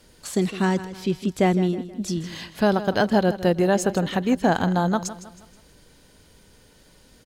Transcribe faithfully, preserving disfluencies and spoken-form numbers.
نقص حاد في فيتامين دي. فلقد أظهرت دراسة حديثة أن نقص